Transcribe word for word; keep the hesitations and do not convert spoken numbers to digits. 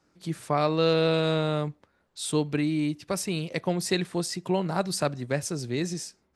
que fala sobre, tipo assim, é como se ele fosse clonado, sabe, diversas vezes.